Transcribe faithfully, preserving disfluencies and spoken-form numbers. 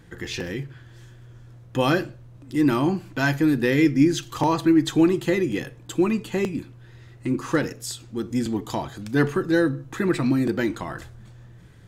Ricochet. But, you know, back in the day, these cost maybe twenty K to get. twenty K in credits, what these would cost. They're, they're pretty much a money in the bank card.